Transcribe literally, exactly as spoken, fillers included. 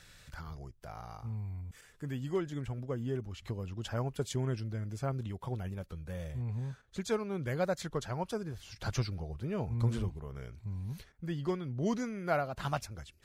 당하고 있다. 음. 근데 이걸 지금 정부가 이해를 못 시켜가지고 자영업자 지원해준다는데 사람들이 욕하고 난리 났던데 음흠. 실제로는 내가 다칠 거 자영업자들이 다쳐준 거거든요. 음. 경제적으로는. 음. 근데 이거는 모든 나라가 다 마찬가지입니다.